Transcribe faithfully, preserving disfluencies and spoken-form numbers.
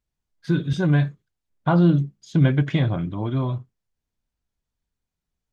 是是没，他是是没被骗很多，就